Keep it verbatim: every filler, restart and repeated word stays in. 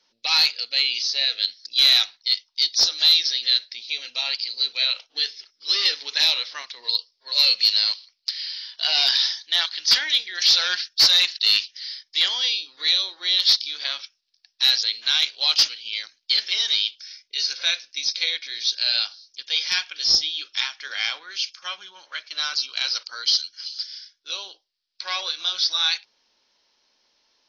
bite of eighty-seven. Yeah, it, it's amazing that the human body can live out with live without a frontal lobe, you know. Uh, now, concerning your surf safety, the only real risk you have as a night watchman here, if any, is the fact that these characters, uh, if they happen to see you after hours, probably won't recognize you as a person. They'll probably most likely